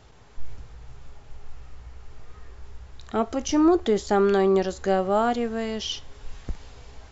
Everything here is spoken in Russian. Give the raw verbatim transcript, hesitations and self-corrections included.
а почему ты со мной не разговариваешь